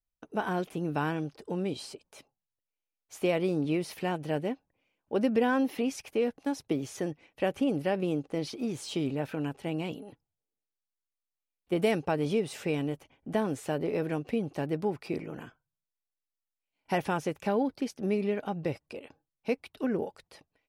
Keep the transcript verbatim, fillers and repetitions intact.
var allting varmt och mysigt. Stearinljus fladdrade och det brann friskt i öppna spisen för att hindra vinterns iskyla från att tränga in. Det dämpade ljusskenet dansade över de pyntade bokhyllorna. Här fanns ett kaotiskt myller av böcker, högt och lågt,